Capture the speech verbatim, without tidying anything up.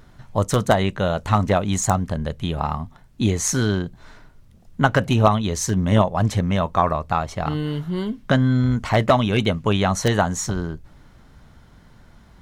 我住在一个汤叫伊三等的地方，也是那个地方也是没有完全没有高楼大厦，嗯哼，跟台东有一点不一样，虽然是